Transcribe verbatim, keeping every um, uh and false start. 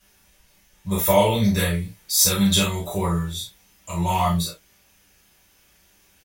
The following day, seven general quarters alarms